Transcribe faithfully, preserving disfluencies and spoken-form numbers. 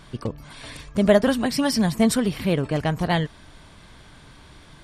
Temperaturas máximas en ascenso ligero que alcanzarán